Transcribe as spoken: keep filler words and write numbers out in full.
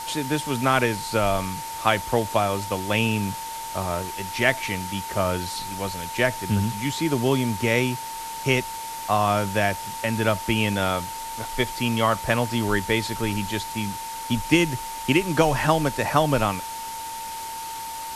This was not as um, high profile as the Lane uh, ejection because he wasn't ejected. Mm-hmm. But did you see the William Gay hit uh, that ended up being a fifteen-yard penalty where he basically he just he he did he didn't go helmet to helmet on